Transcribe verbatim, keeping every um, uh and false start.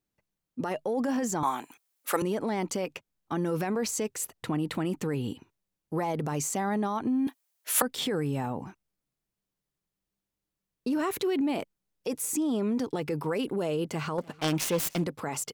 by Olga Hazan from The Atlantic on November sixth, twenty twenty-three. Read by Sarah Naughton for Curio. You have to admit, it seemed like a great way to help anxious and depressed